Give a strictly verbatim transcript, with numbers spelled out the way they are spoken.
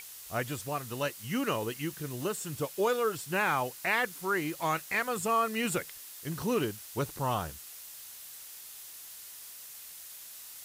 I just wanted to let you know that you can listen to Oilers Now ad-free on Amazon Music, included with Prime.